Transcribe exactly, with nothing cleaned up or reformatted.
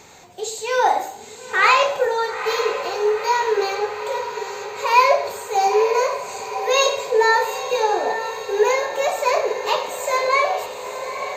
issues. High protein in the milk helps in weight loss too. Milk is an excellent